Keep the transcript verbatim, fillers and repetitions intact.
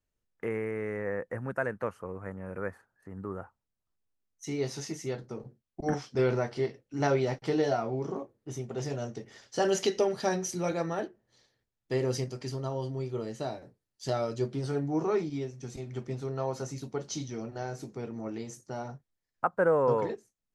Eh, es muy talentoso Eugenio Derbez, sin duda. Sí, eso sí es cierto. Uf, de verdad que la vida que le da a Burro es impresionante. O sea, no es que Tom Hanks lo haga mal, pero siento que es una voz muy gruesa. O sea, yo pienso en Burro y es- yo, sien- yo pienso en una voz así súper chillona, súper molesta. Ah, ¿No pero, crees?